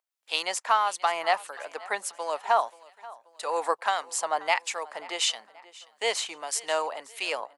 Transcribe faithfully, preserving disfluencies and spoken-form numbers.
Pain is caused by an effort of the principle of health to overcome some unnatural condition. This you must know and feel.